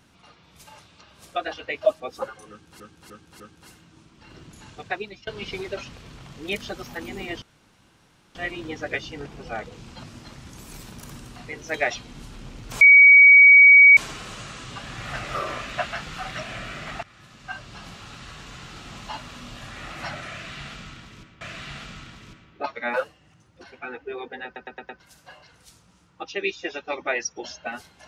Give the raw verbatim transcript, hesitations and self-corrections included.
Szkoda, że tej kotła co na ona. No, no, no. Do kabiny ściągnięć się nie, do... nie przedostaniemy, jeżeli nie zagasimy pożaru. Więc zagaśmy. Dobra, to chyba byłoby na... Oczywiście, że torba jest pusta.